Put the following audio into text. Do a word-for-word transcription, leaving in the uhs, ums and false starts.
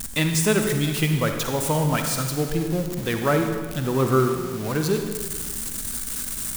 And instead of communicating by telephone like sensible people, they write and deliver, what is it?